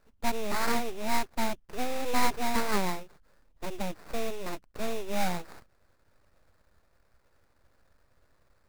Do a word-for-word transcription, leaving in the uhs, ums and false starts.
Been married here for three years, and they seem like three years.